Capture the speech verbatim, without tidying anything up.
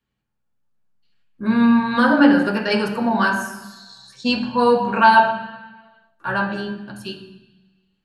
Mm, más o menos, lo que te digo es como más hip hop, rap, R and B, así.